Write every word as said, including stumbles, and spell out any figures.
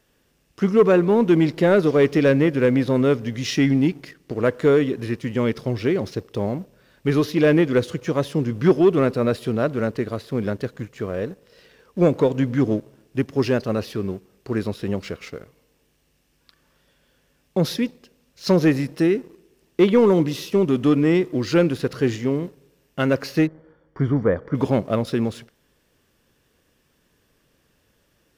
Plus globalement, deux mille quinze aura été l'année de la mise en œuvre du guichet unique pour l'accueil des étudiants étrangers en septembre, mais aussi l'année de la structuration du Bureau de l'international, de l'intégration et de l'interculturel, ou encore du Bureau des projets internationaux pour les enseignants-chercheurs. Ensuite, sans hésiter, ayons l'ambition de donner aux jeunes de cette région un accès plus ouvert, plus grand à l'enseignement supérieur.